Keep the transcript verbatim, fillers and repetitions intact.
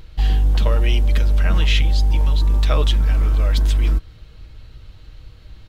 Tori, because apparently she's the most intelligent out of our three